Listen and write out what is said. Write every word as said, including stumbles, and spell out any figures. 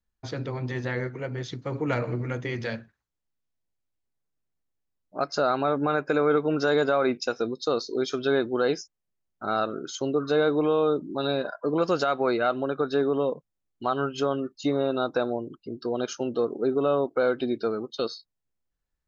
আসে তখন যে জায়গাগুলো বেশি পপুলার ওইগুলোতেই যায়। আচ্ছা, আমার মানে তাহলে ওইরকম জায়গায় যাওয়ার ইচ্ছা আছে, বুঝছস, ওইসব জায়গায় ঘুরাইস। আর সুন্দর জায়গাগুলো মানে ওইগুলো তো যাবোই, আর মনে কর যেগুলো মানুষজন চিনে না তেমন কিন্তু অনেক সুন্দর, ওইগুলো প্রায়োরিটি দিতে হবে, বুঝছস।